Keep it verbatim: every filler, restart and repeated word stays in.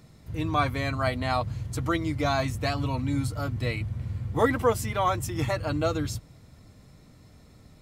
in my van right now to bring you guys that little news update. We're going to proceed on to yet another